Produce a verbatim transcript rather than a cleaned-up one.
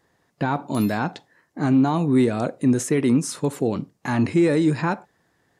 Tap on that, and now we are in the settings for phone, and here you have